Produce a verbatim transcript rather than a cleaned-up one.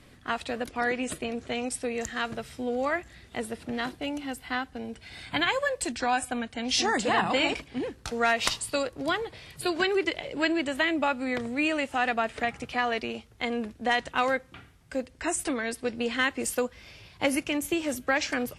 After the party, same thing. So you have the floor as if nothing has happened. And I want to draw some attention sure, to yeah, the big okay. mm-hmm. rush. So one, so when we when we designed Bobby, we really thought about practicality and that our customers would be happy. So as you can see, his brush runs